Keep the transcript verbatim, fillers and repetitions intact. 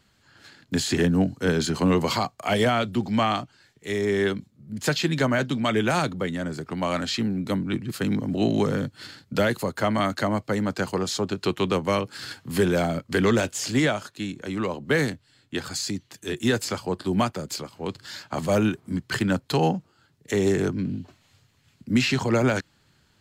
נשיאנו, זיכרונו לברכה, היה דוגמה, מצד שני גם היה דוגמה ללעג בעניין הזה, כלומר, אנשים גם לפעמים אמרו, די כבר כמה, כמה פעמים אתה יכול לעשות את אותו דבר, ולה, ולא להצליח, כי היו לו הרבה יחסית אי הצלחות, לעומת ההצלחות, אבל מבחינתו, מי שיכולה לה...